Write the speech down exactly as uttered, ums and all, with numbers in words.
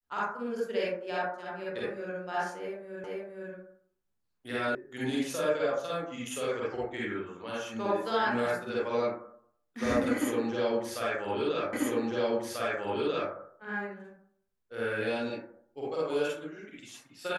Aklımda sürekli yapacağım, E, yapamıyorum, başlayamıyorum, diyemiyorum. Yani günde iki sayfa yapsam ki iki sayfa çok geliyordu o zaman. Çok Şimdi zaten. üniversitede falan zaten bir sorunun cevabı bir sayfa oluyor da, bir sorunun cevabı bir sayfa oluyor da. Aynen. E, yani o kadar uğraştırıcı ki iki, iki sayfa